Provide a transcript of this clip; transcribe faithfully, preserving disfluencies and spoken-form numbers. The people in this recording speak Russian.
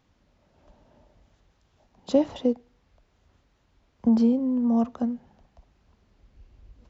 джеффри дин морган